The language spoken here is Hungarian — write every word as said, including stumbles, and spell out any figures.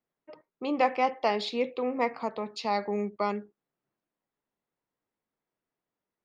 Mind a ketten sírtunk meghatottságunkban.